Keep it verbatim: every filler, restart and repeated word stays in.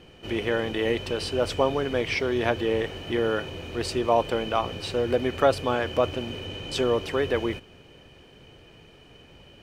be hearing the A T I S. So that's one way to make sure you have the your receive all turned on. So let me press my button zero three that we